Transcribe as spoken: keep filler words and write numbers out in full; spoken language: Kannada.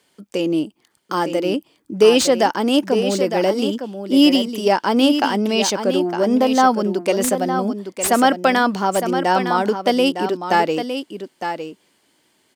ಆದರೆ ದೇಶದ ಅನೇಕ ಮೂಲೆಗಳಲ್ಲಿ ಈ ರೀತಿಯ ಅನೇಕ ಅನ್ವೇಷಕರು ಒಂದಲ್ಲ ಒಂದು ಕೆಲಸವನ್ನು ಸಮರ್ಪಣಾ ಭಾವದಿಂದ ಮಾಡುತ್ತಲೇ ಇರುತ್ತಾರೆ.